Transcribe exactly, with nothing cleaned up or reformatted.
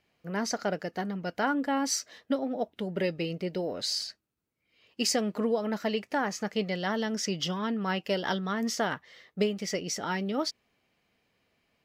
nasa karagatan ng Batangas noong Oktubre twenty-dos. Isang crew ang nakaligtas na kinalalang si John Michael Almanza, twenty-six anyos,